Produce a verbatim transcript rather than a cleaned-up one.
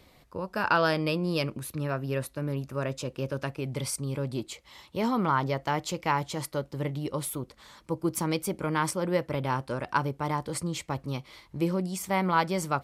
Quokka ale není jen usměvavý roztomilý tvoreček, je to taky drsný rodič. Jeho mláďata čeká často tvrdý osud. Pokud samici pronásleduje predátor a vypadá to s ní špatně, vyhodí své mládě z vaku